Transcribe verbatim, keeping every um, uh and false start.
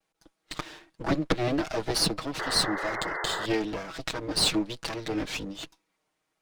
Gwynplaine avait ce grand frisson vague qui est la réclamation vitale de l'infini.